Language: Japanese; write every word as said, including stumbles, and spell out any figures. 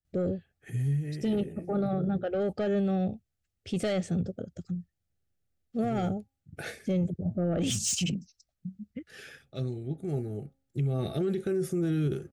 と、普通にここのなんかローカルのピザ屋さんとかだったかな。は、全然おかわりし。あの、僕もあの、今、アメリカに住んでる